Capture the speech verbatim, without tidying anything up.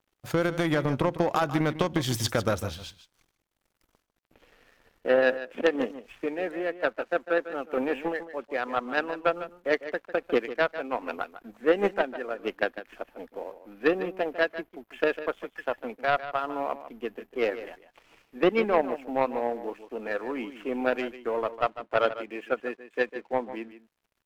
Αναφέρεται για τον τρόπο αντιμετώπισης της κατάστασης. Ε, στην ίδια κατάσταση πρέπει να τονίσουμε ότι αναμένονταν έκτακτα καιρικά φαινόμενα. Δεν ήταν δηλαδή κάτι ξαφνικό. Δεν ήταν κάτι που ξέσπασε ξαφνικά πάνω από την κεντρική αίρια. Δεν είναι όμως μόνο ο όγκος του νερού, οι χήμαροι και όλα αυτά που παρατηρήσατε σε τυχόν βίντεο